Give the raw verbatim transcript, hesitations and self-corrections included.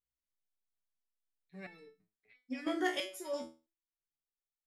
Hmm. Yanında et ol.